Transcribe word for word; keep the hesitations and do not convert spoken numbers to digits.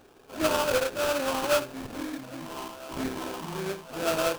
Not